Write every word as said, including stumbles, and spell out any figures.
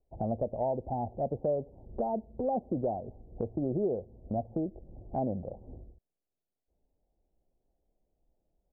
and look at all the past episodes. God bless you guys. We'll see you here next week on Ember.